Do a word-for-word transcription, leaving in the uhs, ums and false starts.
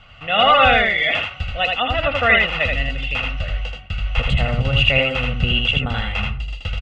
No! Like, I'll have a frozen coconut machine. The terrible Australian beat your mind.